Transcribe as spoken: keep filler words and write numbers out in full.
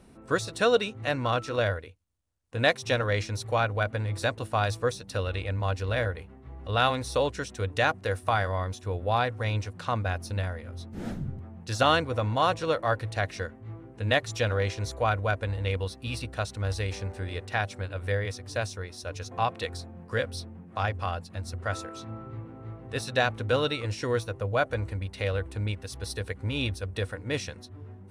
Versatility and modularity. The next generation squad weapon exemplifies versatility and modularity, allowing soldiers to adapt their firearms to a wide range of combat scenarios. Designed with a modular architecture, the next generation squad weapon enables easy customization through the attachment of various accessories such as optics, grips, bipods, and suppressors. This adaptability ensures that the weapon can be tailored to meet the specific needs of different missions,